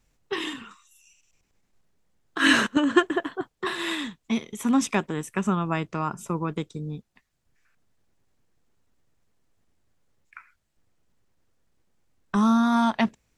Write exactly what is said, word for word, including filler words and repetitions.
え、楽しかったですかそのバイトは、総合的に？ああ、やっ